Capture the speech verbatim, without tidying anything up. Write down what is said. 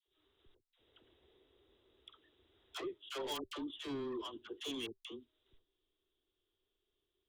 So on to on to team meeting.